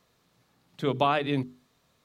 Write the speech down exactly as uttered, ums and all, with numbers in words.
to abide in